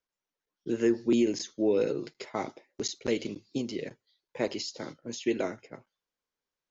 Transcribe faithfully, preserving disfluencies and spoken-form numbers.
The Wheels World Cup was played in India, Pakistan and Sri Lanka.